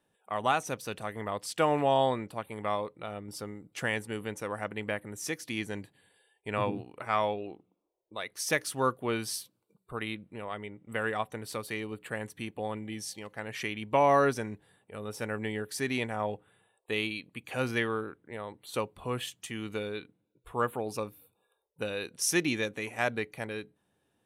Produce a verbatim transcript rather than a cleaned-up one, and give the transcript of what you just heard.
our last episode talking about Stonewall and talking about um, some trans movements that were happening back in the sixties, and you know mm-hmm. how like sex work was pretty, you know, I mean, very often associated with trans people in these, you know, kind of shady bars and, you know, the center of New York City, and how they, because they were, you know, so pushed to the peripherals of the city that they had to kind of